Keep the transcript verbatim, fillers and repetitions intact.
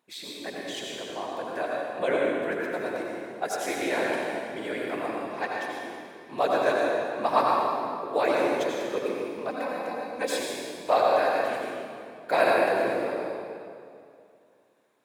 ꯏꯁꯤꯡ ꯑꯅꯤꯁꯨꯕ ꯃꯥꯄꯟꯗ ꯃꯔꯨꯞ ꯕ꯭ꯔꯤꯠ ꯑꯃꯗꯤ ꯑꯁꯇ꯭ꯔꯦꯂꯤꯌꯥꯒꯤ ꯃꯤꯑꯣꯏ ꯑꯃ ꯍꯥꯠꯈꯤ꯫ ꯃꯗꯨꯗ ꯃꯍꯥꯛ ꯋꯥꯌꯦꯜ ꯆꯠꯄꯒꯤ ꯃꯇꯥꯡꯗ ꯉꯁꯤ ꯕꯥꯒꯗꯥꯗꯀꯤ ꯀꯥꯔꯥꯗ